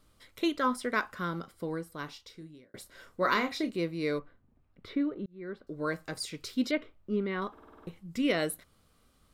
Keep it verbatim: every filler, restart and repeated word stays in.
katedoster.com forward slash two years, where I actually give you two years worth of strategic email ideas